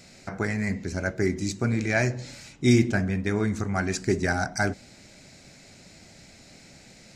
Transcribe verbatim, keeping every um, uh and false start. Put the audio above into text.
Pueden empezar a pedir disponibilidades y también debo informarles que ya